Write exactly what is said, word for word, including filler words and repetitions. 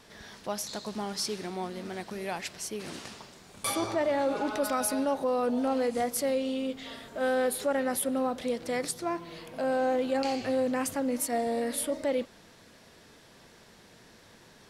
Posle tako malo se igram ovdje, ima neko igrač pa se igram tako. Super je, upoznala sam mnogo nove dece i stvorena su nova prijateljstva. Nastavnica je super.